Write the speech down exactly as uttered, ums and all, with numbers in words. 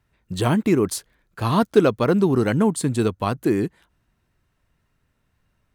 Jonty roads காத்துல பறந்து ஒரு ரன் அவுட் செஞ்சத பாத்து